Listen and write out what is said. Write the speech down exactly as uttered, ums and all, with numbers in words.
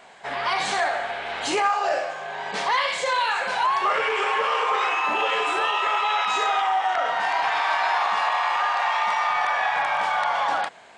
Asher! Yell it! Asher! Ladies and gentlemen, please welcome Asher!